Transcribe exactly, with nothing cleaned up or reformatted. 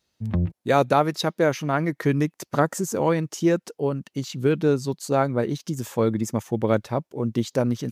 Ja, David, ich habe ja schon angekündigt, praxisorientiert und ich würde sozusagen, weil ich diese Folge diesmal vorbereitet habe und dich dann nicht ins